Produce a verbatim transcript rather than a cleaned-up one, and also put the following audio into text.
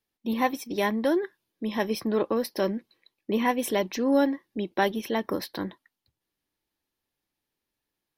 Li havis viandon, mi havis nur oston; li havis la ĝuon, mi pagis la koston.